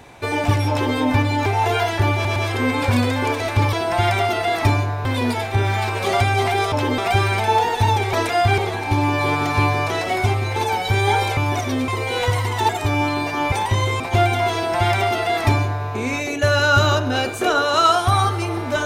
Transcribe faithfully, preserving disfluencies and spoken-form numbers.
إلى متى